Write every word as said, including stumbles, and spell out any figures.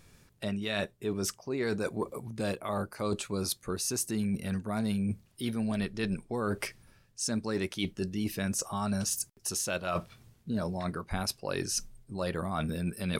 And yet it was clear that w- that our coach was persisting in running even when it didn't work, simply to keep the defense honest, to set up, you know, longer pass plays later on. And, and it